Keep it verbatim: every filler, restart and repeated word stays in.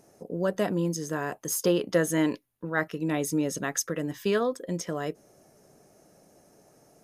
What that means is that the state doesn't recognize me as an expert in the field until I